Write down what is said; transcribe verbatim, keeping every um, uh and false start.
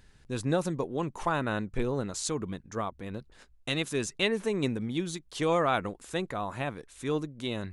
There's nothing but one quinine pill and a sodamint drop in it, and if there's anything in the music cure, I don't think I'll have it filled again.